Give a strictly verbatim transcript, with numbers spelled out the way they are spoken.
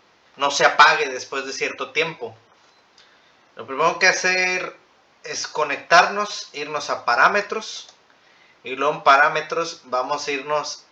no se apague después de cierto tiempo. Lo primero que hacer es conectarnos, irnos a parámetros, y luego en parámetros vamos a irnos